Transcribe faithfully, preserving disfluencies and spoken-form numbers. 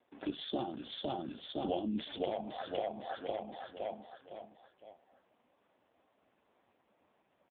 The sun, sun, sun, one star, one star, one star.